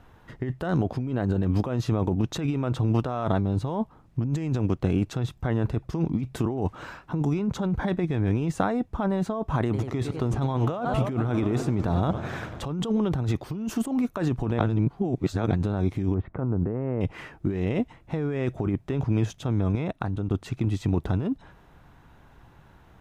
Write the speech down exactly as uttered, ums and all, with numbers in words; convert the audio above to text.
일단 뭐 국민 안전에 무관심하고 무책임한 정부다라면서 문재인 정부 때 이천십팔 년 태풍 위투로 한국인 천팔백여 명이 사이판에서 발에 묶여 있었던 상황과 비교를 하기도 했습니다. 전 정부는 당시 군 수송기까지 보내는 후 시작 안전하게 교육을 시켰는데 왜 해외에 고립된 국민 수천 명의 안전도 책임지지 못하는